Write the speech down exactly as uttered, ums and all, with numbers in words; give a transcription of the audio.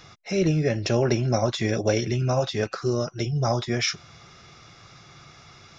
黑鳞远轴鳞毛蕨为鳞毛蕨科鳞毛蕨属。